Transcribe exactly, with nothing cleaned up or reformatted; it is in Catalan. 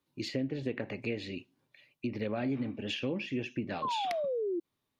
i centres de catequesi, i treballen en presons i hospitals.